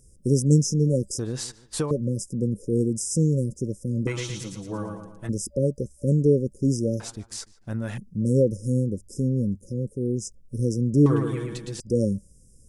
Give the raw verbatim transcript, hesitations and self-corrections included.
It is mentioned in Exodus, so it must have been created soon after the foundations of the world, and despite the thunder of ecclesiastics and the mailed hand of king and conquerors, it has endured even to this day.